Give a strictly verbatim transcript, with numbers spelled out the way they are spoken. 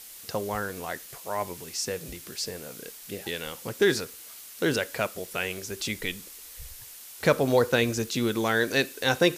to learn like probably seventy percent of it. Yeah. You know, like there's a, there's a couple things that you could, couple more things that you would learn. And I think